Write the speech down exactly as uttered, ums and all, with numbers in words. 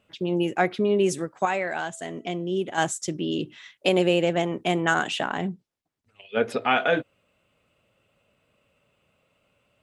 communities, our communities require us and, and need us to be innovative and, and not shy. That's, I, I